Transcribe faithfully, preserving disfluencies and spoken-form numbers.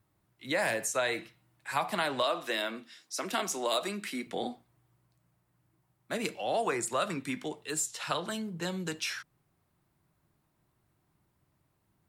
yeah, it's like, how can I love them? Sometimes loving people, maybe always loving people, is telling them the truth.